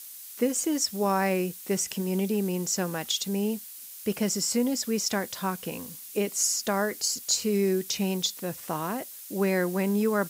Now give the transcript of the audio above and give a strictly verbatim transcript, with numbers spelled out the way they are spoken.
This is why this community means so much to me, because as soon as we start talking, it starts to change the thought where when you are